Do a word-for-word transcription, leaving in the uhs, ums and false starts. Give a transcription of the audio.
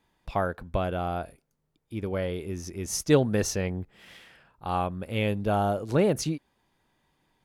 park, but uh, either way is is still missing. Um, and uh, Lance, you